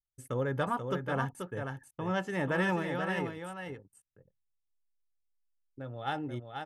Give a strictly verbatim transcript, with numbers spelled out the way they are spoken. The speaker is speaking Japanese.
そう俺黙っとくからっつって、友達には誰にも言わないよ。言わないよ。つって。でもアンディ、